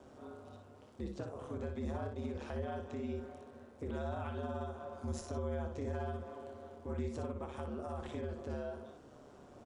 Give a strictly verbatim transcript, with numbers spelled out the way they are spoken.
لتأخذ بهذه الحياة إلى أعلى مستوياتها ولتربح الآخرة